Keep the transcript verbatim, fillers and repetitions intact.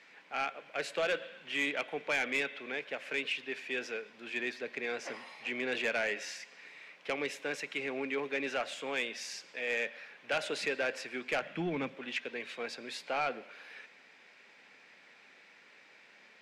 A, a história de acompanhamento, né, que a Frente de Defesa dos Direitos da Criança de Minas Gerais, que é uma instância que reúne organizações é, da sociedade civil que atuam na política da infância no Estado,